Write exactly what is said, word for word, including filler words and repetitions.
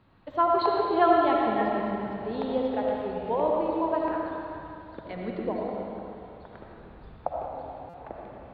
Pessoal costuma se reunir aqui nas noites frias para aquecer um pouco e conversar. É muito bom.